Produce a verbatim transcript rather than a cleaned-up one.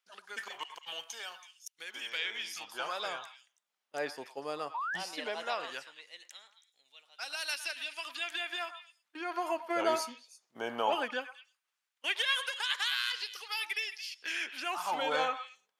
On peut pas monter, hein. Mais oui, bah oui, ils sont trop malins. Ah, ils sont trop malins. Ici, même là, regarde. Ah là, la salle, viens voir, viens, viens, viens. Viens voir un peu là. Mais non. Oh, regarde. Regarde. J'ai trouvé un glitch. Viens, on se met là.